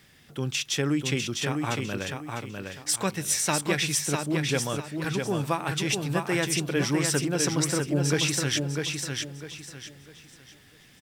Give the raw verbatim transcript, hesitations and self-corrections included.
Atunci celui ce-i ducea armele, armele, scoateți sabia și străpunge-mă, ca nu cumva acești netăiați împrejur să vină să mă străpungă și să-și